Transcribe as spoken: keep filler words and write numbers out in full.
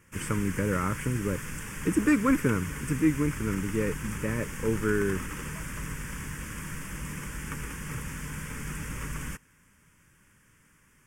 there's so many better options, but it's a big win for them. It's a big win for them to get that over.